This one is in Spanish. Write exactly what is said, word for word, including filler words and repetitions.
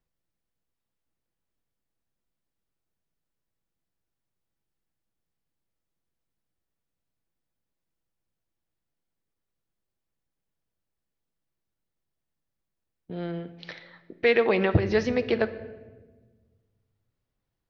Mm, pero bueno, pues yo sí me quedo.